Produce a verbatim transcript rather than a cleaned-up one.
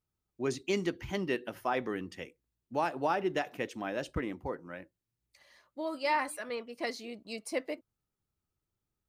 was independent of fiber intake. Why, why did that catch my eye? That's pretty important, right? Well, yes. I mean, because you, you typically